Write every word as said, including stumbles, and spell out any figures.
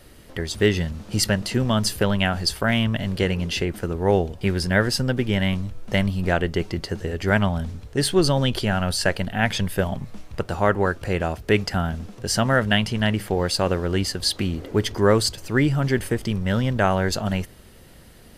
There's vision. He spent two months filling out his frame and getting in shape for the role. He was nervous in the beginning, then he got addicted to the adrenaline. This was only Keanu's second action film, but the hard work paid off big time. The summer of nineteen ninety-four saw the release of Speed, which grossed three hundred fifty million dollars on a